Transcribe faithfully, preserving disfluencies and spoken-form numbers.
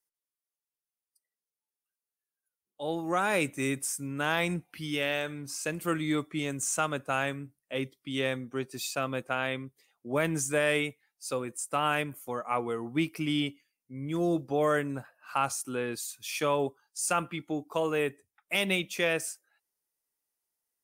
All right, it's nine p.m. Central European Summer Time, eight p.m. British Summer Time, Wednesday. So it's time for our weekly Newborn Hustlers show. Some people call it N H S.